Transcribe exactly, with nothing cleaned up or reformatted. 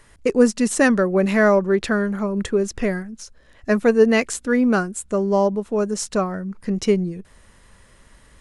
It was December when Harold returned home to his parents, and for the next three months the lull before the storm continued.